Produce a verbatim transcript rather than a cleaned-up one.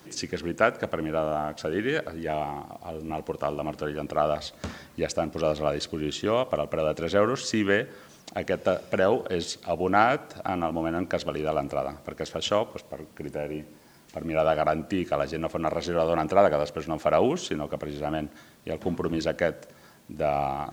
Sí que és veritat que per mirar d'accedir-hi, ja en el portal de Martorell Entrades ja estan posades a la disposició per al preu de tres euros, si bé aquest preu és abonat en el moment en què es valida l'entrada. Per què es fa això? Per criteri, per mirar de garantir que la gent no fa una reserva d'una entrada que després no en farà ús, sinó que precisament hi ha el compromís aquest de